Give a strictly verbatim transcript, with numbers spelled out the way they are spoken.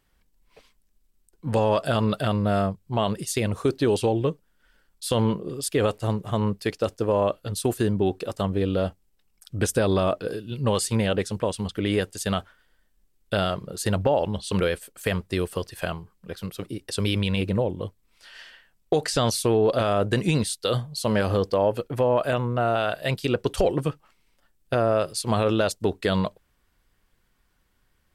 var en, en man i sen sjuttio års ålder som skrev att han, han tyckte att det var en så fin bok att han ville beställa några signerade exemplar som man skulle ge till sina, eh, sina barn som då är femtio och fyrtiofem, liksom, som, som är i min egen ålder. Och sen så eh, den yngste som jag har hört av var en, eh, en kille på tolv eh, som hade läst boken